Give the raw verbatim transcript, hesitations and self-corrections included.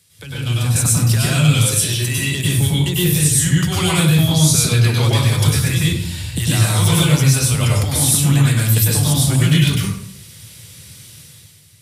L'appel de l'intersyndicale, la C G T, F O et F S U pour la défense des droits des retraités et la revalorisation de leurs pensions. Les manifestants sont venus de tout